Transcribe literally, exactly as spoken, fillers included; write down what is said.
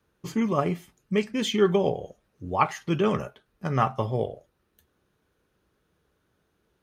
Through life, make this your goal. Watch the donut and not the hole.